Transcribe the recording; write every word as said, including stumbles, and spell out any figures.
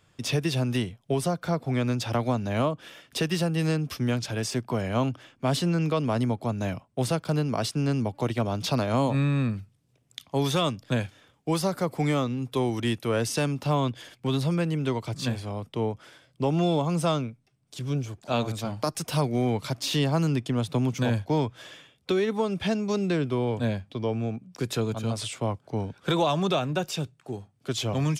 제디 잔디, 오사카 공연은 잘하고 왔나요? 제디 잔디는 분명 잘했을 거예요. 맛있는 건 많이 먹고 왔나요? 오사카는 맛있는 먹거리가 많잖아요. 음. 어, 우선 네. 오사카 공연 또 우리 또 에스엠타운 모든 선배님들과 같이 네. 해서 또 너무 항상 기분 좋고 아, 항상 따뜻하고 같이 하는 느낌이라서 너무 좋았고 네. 또 일본 팬분들도 네. 또 너무 그쵸, 그쵸. 만나서 좋았고 그리고 아무도 안 다쳤고 그쵸. 너무